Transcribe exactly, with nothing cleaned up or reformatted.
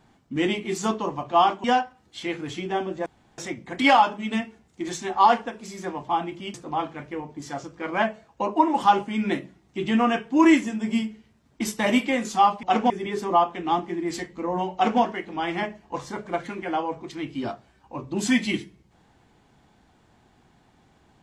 मेरी इज्जत और वकार किया शेख रशीद अहमद जैसे घटिया आदमी ने कि जिसने आज तक किसी से वफा नहीं की, इस्तेमाल करके वो अपनी सियासत कर रहा है। और उन मुखालफीन ने कि जिन्होंने पूरी जिंदगी इस तहरीके इंसाफ के अरबों के जरिए से और आपके नाम के जरिए से करोड़ों अरबों रुपए कमाए हैं और सिर्फ करप्शन के अलावा और कुछ नहीं किया। और दूसरी चीज,